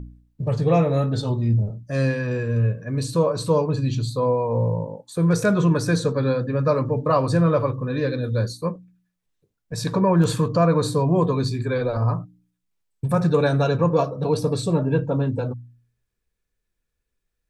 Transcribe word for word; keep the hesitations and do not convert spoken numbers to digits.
in particolare l'Arabia Saudita. E, e mi sto, e sto, come si dice, sto, sto investendo su me stesso per diventare un po' bravo sia nella falconeria che nel resto. E siccome voglio sfruttare questo vuoto che si creerà, infatti dovrei andare proprio a- da questa persona direttamente a